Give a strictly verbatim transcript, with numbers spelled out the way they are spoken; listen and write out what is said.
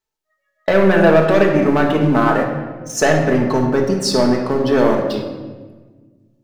È un allevatore di lumache di mare, sempre in competizione con Georgie.